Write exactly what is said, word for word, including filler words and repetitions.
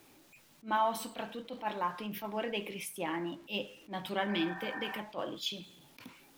ma ho soprattutto parlato in favore dei cristiani e, naturalmente, dei cattolici.